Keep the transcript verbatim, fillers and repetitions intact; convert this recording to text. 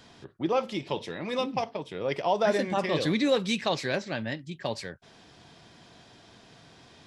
We love geek culture and we love pop culture, like all that in pop culture. We do love geek culture. That's what I meant. Geek culture.